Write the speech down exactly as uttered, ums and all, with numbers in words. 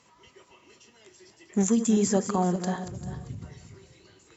выйди из аккаунта